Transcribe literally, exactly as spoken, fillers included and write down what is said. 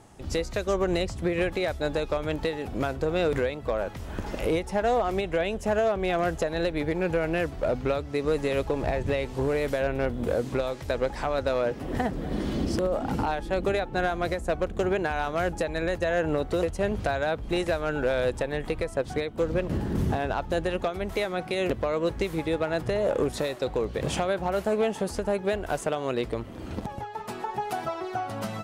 চেষ্টা করব নেক্সট ভিডিওটি আপনাদের কমেন্টের মাধ্যমে ওই ড্রয়িং করার। এছাড়াও আমি ড্রয়িং ছাড়াও আমি আমার চ্যানেলে বিভিন্ন ধরনের ব্লগ দেব, যেরকম অ্যাজ লাইক ঘুরে বেড়ানোর ব্লগ, তারপর খাওয়া দাওয়ার। হ্যাঁ, সো আশা করি আপনারা আমাকে সাপোর্ট করবেন। আর আমার চ্যানেলে যারা নতুন আছেন তারা প্লিজ আমার চ্যানেলটিকে সাবস্ক্রাইব করবেন। আর আপনাদের কমেন্টটি আমাকে পরবর্তী ভিডিও বানাতে উৎসাহিত করবে। সবাই ভালো থাকবেন, সুস্থ থাকবেন। আসসালামু আলাইকুম।